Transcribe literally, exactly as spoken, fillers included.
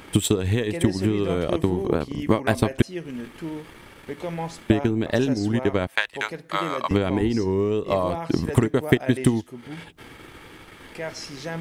Du sidder her i studiet, og du er altså blikket med alle mulige, det var færdigt, og vil være med i noget, og kunne det ikke være fedt, hvis du